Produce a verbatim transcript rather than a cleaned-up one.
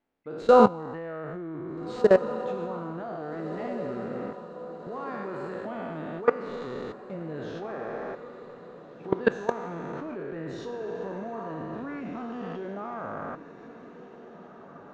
But some were there who said to one another in anger, "Why was this ointment wasted in this way? For this ointment could have been sold for more than three hundred denarii